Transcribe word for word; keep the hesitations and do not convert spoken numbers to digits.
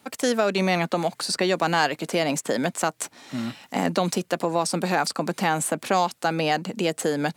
aktiva och det är meningen att de också ska jobba nära rekryteringsteamet så att mm. de tittar på vad som behövs, kompetenser, prata med det teamet